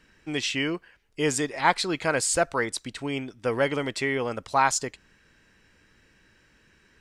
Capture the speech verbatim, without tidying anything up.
in the shoe is it actually kind of separates between the regular material and the plastic